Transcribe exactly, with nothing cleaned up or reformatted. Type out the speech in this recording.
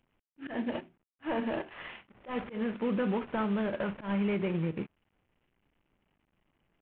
İsterseniz burada bostanlı sahile de ineriz.